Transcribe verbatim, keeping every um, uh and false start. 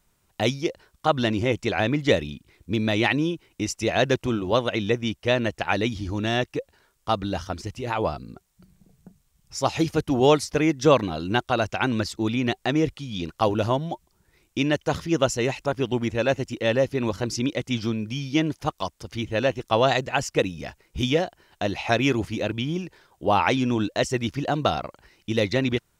أي قبل نهاية العام الجاري، مما يعني استعادة الوضع الذي كانت عليه هناك قبل خمسة أعوام. صحيفة وول ستريت جورنال نقلت عن مسؤولين أمريكيين قولهم إن التخفيض سيحتفظ بثلاثة آلاف وخمسمائة جندي فقط في ثلاث قواعد عسكرية هي الحرير في أربيل وعين الأسد في الأنبار، إلى جانب